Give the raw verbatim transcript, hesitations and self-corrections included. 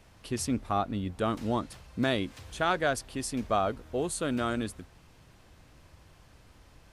kissing partner you don't want. Mate, Chagas kissing bug, also known as the